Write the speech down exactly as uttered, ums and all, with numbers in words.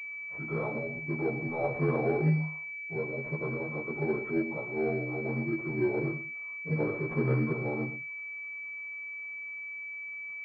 Si quedamos de pronto una base de ahorro, podemos sacarle bastante provecho buscando unos buenos distribuidores. Me parece excelente, hermano.